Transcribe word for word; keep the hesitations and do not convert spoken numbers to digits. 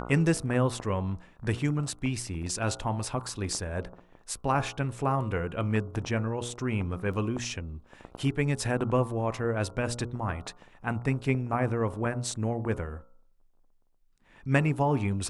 In this maelstrom, the human species, as Thomas Huxley said, splashed and floundered amid the general stream of evolution, keeping its head above water as best it might, and thinking neither of whence nor whither. Many volumes